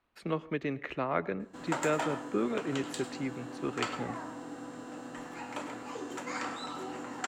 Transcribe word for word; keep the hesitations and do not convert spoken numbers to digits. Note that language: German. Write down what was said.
Ist noch mit den Klagen diverser Bürgerinitiativen zu rechnen?